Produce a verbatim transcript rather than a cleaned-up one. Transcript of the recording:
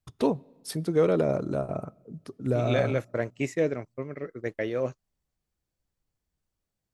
Gustó. Siento que ahora la, la, Sí, la, la la franquicia de Transformers re- decayó.